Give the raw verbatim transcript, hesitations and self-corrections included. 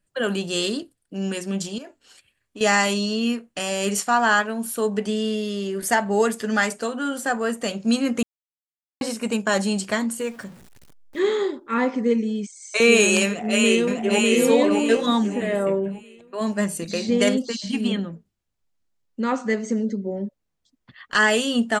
Eu liguei no mesmo dia. E aí, é, eles falaram sobre os sabores e tudo mais. Todos os sabores tem. Menina, tem gente que tem padinha de carne seca. Ai, que Ei, delícia. ei, Meu ei, eu sou, eu, eu Deus do amo carne seca. céu. Eu amo carne seca. Deve ser Gente, divino. nossa, deve ser muito bom. Aí, então.